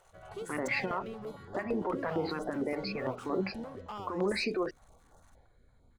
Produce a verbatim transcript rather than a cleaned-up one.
Per això, tan important és la tendència de fons com una situació